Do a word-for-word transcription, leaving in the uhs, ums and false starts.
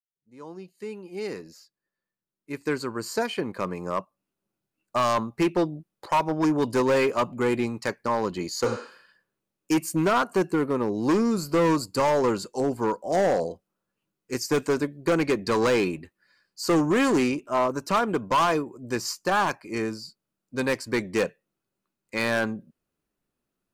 The only thing is, if there's a recession coming up, um, people probably will delay upgrading technology. So it's not that they're going to lose those dollars overall. It's that they're going to get delayed. So really, uh, the time to buy this stack is the next big dip. And